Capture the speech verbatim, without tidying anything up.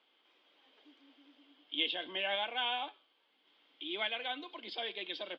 Y ella me agarraba y iba alargando porque sabe que hay que ser responsable.